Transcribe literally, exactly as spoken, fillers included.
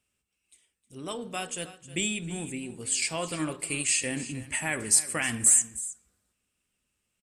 The low-budget B-movie was shot on location in Paris, France.